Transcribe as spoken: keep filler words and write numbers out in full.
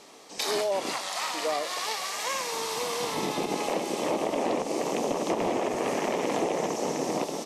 О, да.